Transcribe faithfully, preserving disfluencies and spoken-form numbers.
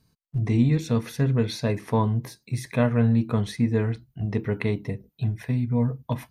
The use of server-side fonts is currently considered deprecated in favor of